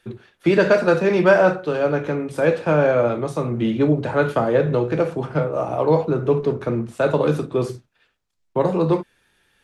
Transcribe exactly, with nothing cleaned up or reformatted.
في دكاترة تاني بقى، ت- أنا كان ساعتها مثلا بيجيبوا امتحانات في عيادنا وكده، فأروح للدكتور، كان ساعتها رئيس القسم، بروح للدكتور